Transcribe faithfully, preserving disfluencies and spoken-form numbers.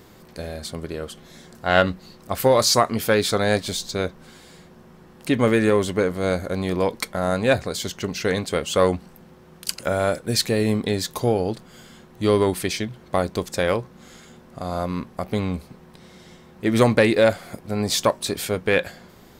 uh, some videos. Um, I thought I'd slap my face on here just to give my videos a bit of a, a new look, and yeah, let's just jump straight into it. So uh, this game is called Eurofishing by Dovetail. Um, I've been, it was on beta, then they stopped it for a bit,